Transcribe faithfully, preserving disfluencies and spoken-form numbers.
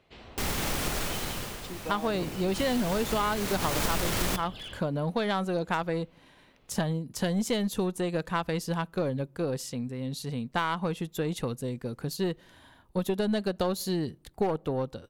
它会有些人可能会说，一个好的咖啡师，他可能会让这个咖啡呈呈现出这个咖啡师他个人的个性这件事情，大家会去追求这个。可是我觉得那个都是过多的，